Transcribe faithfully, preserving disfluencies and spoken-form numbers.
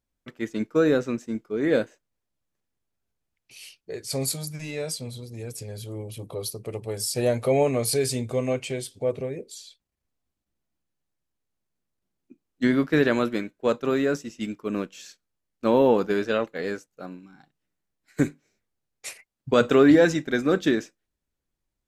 Porque cinco días son cinco días. Eh, son sus días, son sus días, tiene su, su costo, pero pues serían como, no sé, cinco noches, cuatro días. Yo digo que sería más bien cuatro días y cinco noches. No, debe ser al revés, está mal. Cuatro días y tres noches.